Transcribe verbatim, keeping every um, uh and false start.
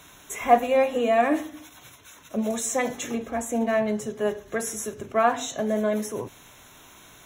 It's heavier here and more centrally pressing down into the bristles of the brush, and then I'm sort of